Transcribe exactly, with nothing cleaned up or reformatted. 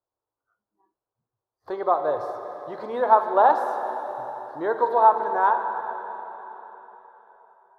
Think about this. You can either have less, miracles will happen in that,